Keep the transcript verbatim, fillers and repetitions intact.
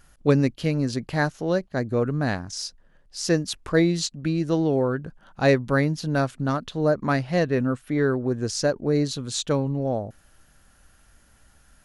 When the king is a Catholic, I go to Mass. Since, praised be the Lord, I have brains enough not to let my head interfere with the set ways of a stone wall.